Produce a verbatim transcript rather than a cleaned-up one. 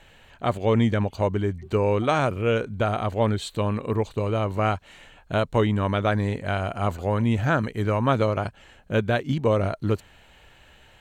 افغانی در مقابل دلار در افغانستان رخ داده و پایین آمدن افغانی هم ادامه داره. در این باره لطف